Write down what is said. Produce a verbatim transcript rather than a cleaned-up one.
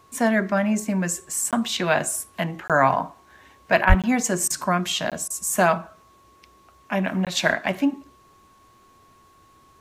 said her bunny's name was Sumptuous and Pearl, but on here it says Scrumptious. So I'm not sure. I think